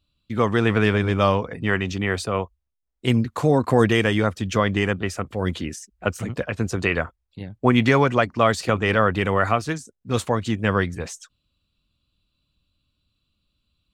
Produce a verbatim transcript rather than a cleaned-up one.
you go really, really, really low and you're an engineer. So in core, core data, you have to join data based on foreign keys. That's mm-hmm. like the essence of data. Yeah. When you deal with like large scale data or data warehouses, those foreign keys never exist.